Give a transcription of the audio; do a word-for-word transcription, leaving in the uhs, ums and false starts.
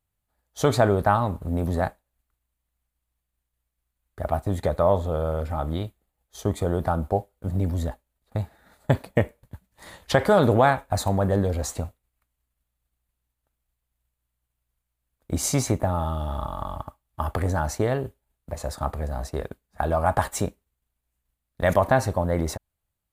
Ceux que ça leur tente, venez-vous-en. Puis à partir du quatorze janvier, ceux que ça ne leur tente pas, venez-vous-en. Chacun a le droit à son modèle de gestion. Et si c'est en, en présentiel, ben ça sera en présentiel. Ça leur appartient. L'important, c'est qu'on ait les